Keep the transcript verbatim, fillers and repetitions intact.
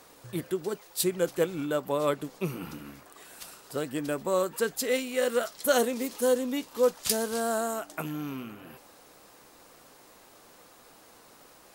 ఇటు వచ్చిన తెల్లవాడు తగిన బాధ చెయ్యరా, తరిమి తరిమి కొట్టరా.